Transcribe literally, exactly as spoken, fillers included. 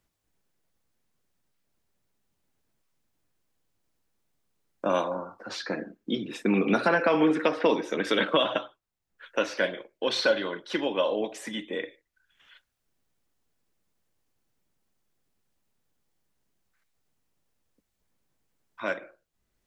ああ、確かに。いいですね。もうなかなか難しそうですよね、それは。確かに。おっしゃるように規模が大きすぎて。はい。